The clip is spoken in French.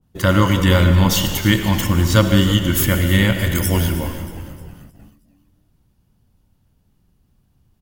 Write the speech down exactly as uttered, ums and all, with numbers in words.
est alors idéalement situé entre les abbayes de Ferrières et de Rozoy.